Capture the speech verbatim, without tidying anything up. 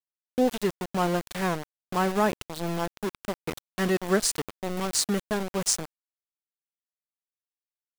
caught it with my left hand. My right was in my coat pocket, and it rested on my Smith and Wesson.